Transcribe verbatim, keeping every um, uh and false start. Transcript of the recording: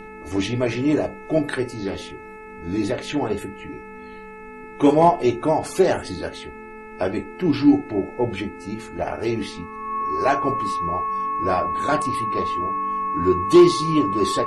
Vous imaginez la concrétisation, les actions à effectuer. Comment et quand faire ces actions, avec toujours pour objectif la réussite, l'accomplissement, la gratification, le désir de satisfaire